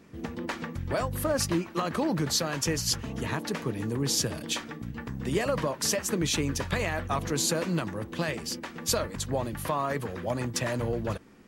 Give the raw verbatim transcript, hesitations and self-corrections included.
Well, firstly, like all good scientists, you have to put in the research. The yellow box sets the machine to pay out after a certain number of plays. So it's one in five or one in ten or whatever.